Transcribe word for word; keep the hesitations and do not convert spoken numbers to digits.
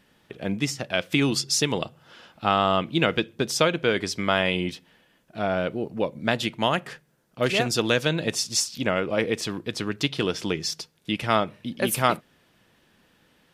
And this uh, feels similar. Um, you know, but, but Soderbergh has made, uh, what, what, Magic Mike, Ocean's yep. Eleven. It's just, you know, like it's a it's a ridiculous list. You can't, you it's, can't.